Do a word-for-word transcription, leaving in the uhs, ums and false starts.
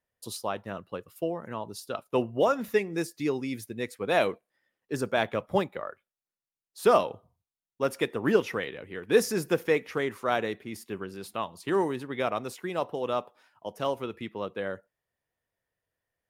also slide down and play the four and all this stuff. The one thing this deal leaves the Knicks without is a backup point guard. So let's get the real trade out here. This is the fake Trade Friday piece de resistance. Here we got on the screen. I'll pull it up. I'll tell it for the people out there.